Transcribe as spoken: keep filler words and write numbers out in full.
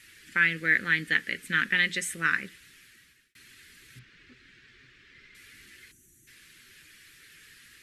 find where it lines up. It's not going to just slide.